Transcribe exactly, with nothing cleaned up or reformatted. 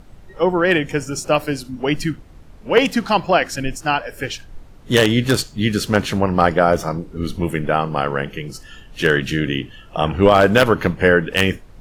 overrated because the stuff is way too, way too complex and it's not efficient. Yeah, you just you just mentioned one of my guys on who's moving down my rankings, Jerry Jeudy, um, who I had never compared any